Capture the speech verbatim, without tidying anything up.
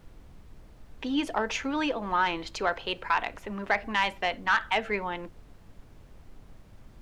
These are truly aligned to our paid products, and we recognize that not everyone